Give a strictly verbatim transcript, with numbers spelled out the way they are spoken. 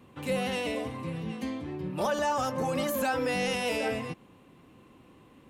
Mola wangu nisamehe.